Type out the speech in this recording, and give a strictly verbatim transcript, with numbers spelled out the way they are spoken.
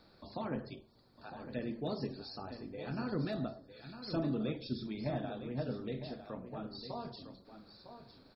authority uh, that it was exercising there. And I remember some of the lectures we had. Uh, we had a lecture from one sergeant